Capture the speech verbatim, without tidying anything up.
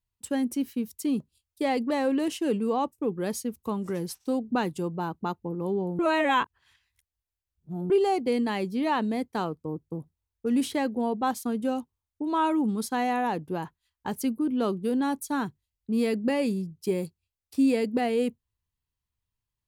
twenty fifteen kí ẹgbẹ́ olóṣèlú All Progressives Congress tó gbàjọba àpapọ̀ lọ́wọ́ wọn. Orílẹ̀-èdè Nàìjíríà mẹ́ta ọ̀tọ̀ọ̀tọ̀ Olúṣẹ́gun Ọbásanjọ́, Umaru Musa Yar'Adua àti Goodluck Jonathan ní ẹgbẹ́ yìí jẹ́ kí ẹgbẹ́ A P